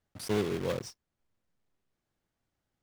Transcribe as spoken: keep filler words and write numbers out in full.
Absolutely was.